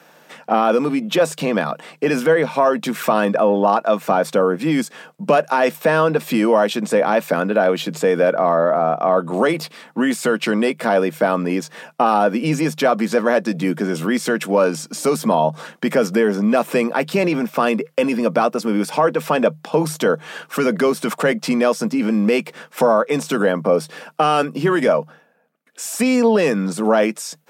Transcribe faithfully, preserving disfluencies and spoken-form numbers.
Uh, the movie just came out. It is very hard to find a lot of five-star reviews, but I found a few, or I shouldn't say I found it. I should say that our uh, our great researcher, Nate Kiley, found these. Uh, the easiest job he's ever had to do because his research was so small because there's nothing. I can't even find anything about this movie. It was hard to find a poster for the ghost of Craig T. Nelson to even make for our Instagram post. Um, here we go. C. Lins writes,